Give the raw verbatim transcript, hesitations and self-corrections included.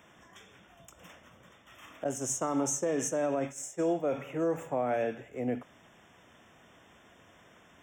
As the psalmist says, they are like silver purified in a